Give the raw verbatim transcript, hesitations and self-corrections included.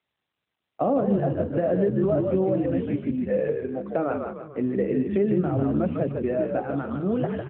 اه للاسف ده دلوقتي هو اللي ماشي في المجتمع. الفيلم او المشهد بقى معمول